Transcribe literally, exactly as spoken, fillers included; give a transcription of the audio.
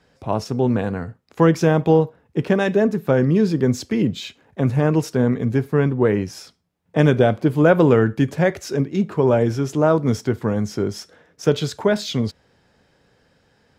possible manner. For example, it can identify music and speech and handles them in different ways. An adaptive leveler detects and equalizes loudness differences, such as questions